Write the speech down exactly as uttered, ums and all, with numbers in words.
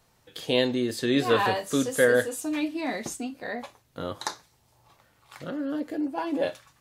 candies. So these yeah, are the food just, fair. It's this one right here, Sneaker. Oh. I don't know, I couldn't find it.